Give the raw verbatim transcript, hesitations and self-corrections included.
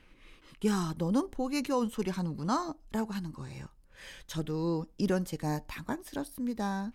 야, 너는 복에 겨운 소리 하는구나 라고 하는 거예요. 저도 이런 제가 당황스럽습니다.